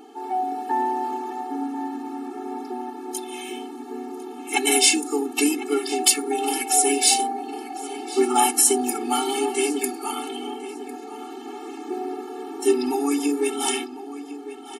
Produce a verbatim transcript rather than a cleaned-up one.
And as you go deeper into relaxation, relaxing your mind and your body, the more you relax,